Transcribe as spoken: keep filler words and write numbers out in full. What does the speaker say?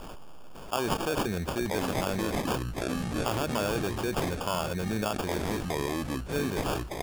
I was cursing and food in the homeless. I had my Oda searching the car and I knew not to refuse. Oda,